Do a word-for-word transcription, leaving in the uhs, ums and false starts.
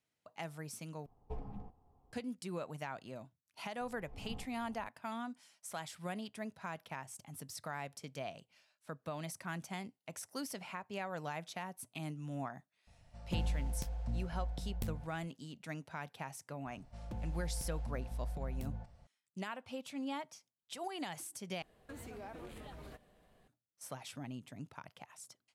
every single couldn't do it without you. Head over to patreon.com slash run eat drink podcast and subscribe today for bonus content, exclusive happy hour live chats, and more. Patrons, you help keep the Run Eat Drink podcast going, and we're so grateful for you. Not a patron yet? Join us today. Slash Run Eat Drink podcast.